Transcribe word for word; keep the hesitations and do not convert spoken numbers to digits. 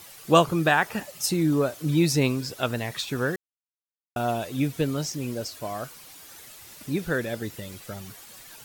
Welcome back to Musings of an Extrovert. Uh, you've been listening thus far. You've heard everything from